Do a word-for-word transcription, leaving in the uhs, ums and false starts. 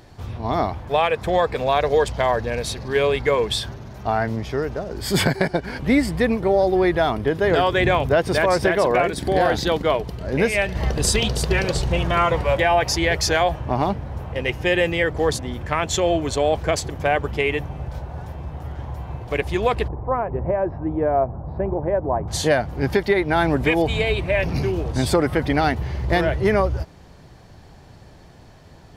Wow. A lot of torque and a lot of horsepower, Dennis. It really goes. I'm sure it does. These didn't go all the way down, did they? No, they don't. That's as that's, far as they go, right? That's about as far yeah. as they'll go. And, this... and the seats, Dennis, came out of a Galaxie X L. Uh-huh. And they fit in there. Of course, the console was all custom fabricated. But if you look at the front, it has the uh, single headlights. Yeah, the fifty-eight and nine were dual. fifty-eight had duals. And so did fifty-nine. And, Correct. you know,